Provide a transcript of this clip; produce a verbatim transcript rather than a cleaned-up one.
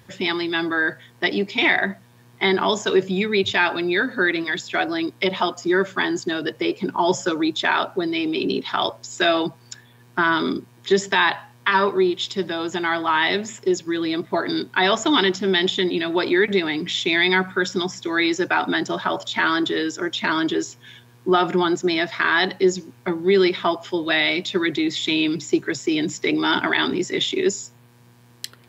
family member that you care. And also, if you reach out when you're hurting or struggling, it helps your friends know that they can also reach out when they may need help. So um, just that outreach to those in our lives is really important. I also wanted to mention, you know, what you're doing, sharing our personal stories about mental health challenges or challenges loved ones may have had is a really helpful way to reduce shame, secrecy, and stigma around these issues.